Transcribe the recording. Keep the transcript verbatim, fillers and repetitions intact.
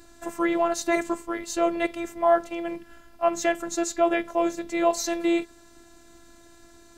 for free. You want to stay for free. So Nikki from our team in um, San Francisco, they closed the deal. Cindy